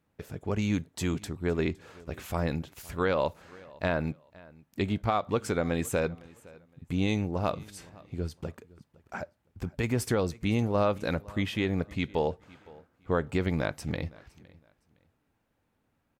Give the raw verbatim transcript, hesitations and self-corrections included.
Like, what do you do to really like find thrill? And Iggy Pop looks at him and he said, being loved. He goes, like, the biggest thrill is being loved and appreciating the people who are giving that to me.